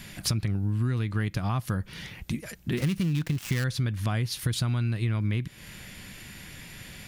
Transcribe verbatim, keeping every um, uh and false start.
something really great to offer. Do, do anything you can share, some advice for someone that, you know, maybe